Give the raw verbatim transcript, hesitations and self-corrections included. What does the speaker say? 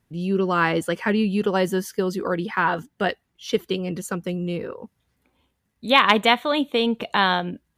utilize, like, how do you utilize those skills you already have, but shifting into something new? Yeah, I definitely think um,